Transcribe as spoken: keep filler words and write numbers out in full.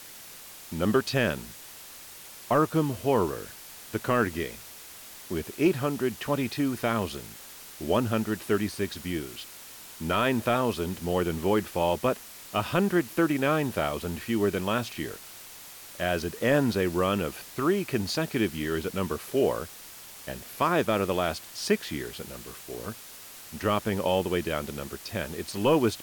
Number ten. Arkham Horror, the card game, with eight hundred twenty-two thousand one hundred thirty-six views, nine thousand more than Voidfall, but one hundred thirty-nine thousand fewer than last year. As it ends a run of three consecutive years at number four, and five out of the last six years at number four, dropping all the way down to number ten, its lowest